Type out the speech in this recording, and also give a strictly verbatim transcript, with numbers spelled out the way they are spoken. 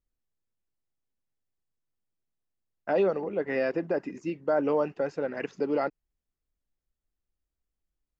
ايوه انا بقول لك، هي هتبدا تاذيك بقى، اللي هو انت مثلا عرفت ده بيقول